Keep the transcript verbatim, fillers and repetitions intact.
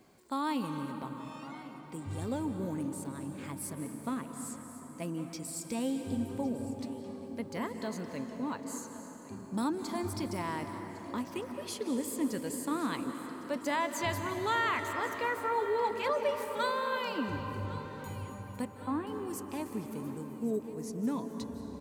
Fire nearby. The yellow warning sign has some advice. They need to stay informed. But Dad doesn't think twice. Mum turns to Dad. I think we should listen to the sign. But Dad says, relax, let's go for a walk, it'll be fine. But fine was everything the walk was not.